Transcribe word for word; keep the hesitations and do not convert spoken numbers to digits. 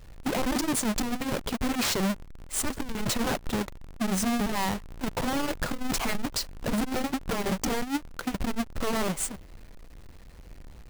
The evidence of deoccupation suddenly interrupted, was there a quiet contempt overlaid by a dim, creeping paralysis.